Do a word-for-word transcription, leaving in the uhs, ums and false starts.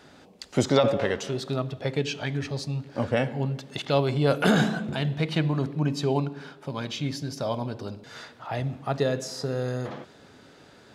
Fürs gesamte Package? Für das gesamte Package eingeschossen. Okay. Und ich glaube hier ein Päckchen Munition vom Einschießen ist da auch noch mit drin. Heim hat ja jetzt äh,